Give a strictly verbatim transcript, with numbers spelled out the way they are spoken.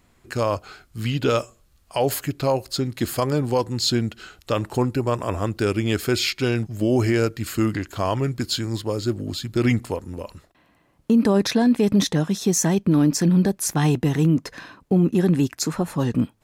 wieder aufgetaucht sind, gefangen worden sind, dann konnte man anhand der Ringe feststellen, woher die Vögel kamen bzw. wo sie beringt worden waren. In Deutschland werden Störche seit neunzehnhundertzwei beringt, um ihren Weg zu verfolgen.